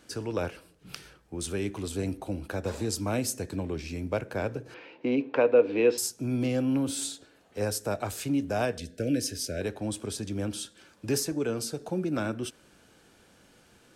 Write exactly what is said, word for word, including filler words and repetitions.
celular. Os veículos vêm com cada vez mais tecnologia embarcada e cada vez menos esta afinidade tão necessária com os procedimentos de segurança combinados